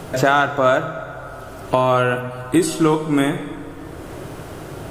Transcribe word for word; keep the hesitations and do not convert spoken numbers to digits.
चार पर। और इस श्लोक में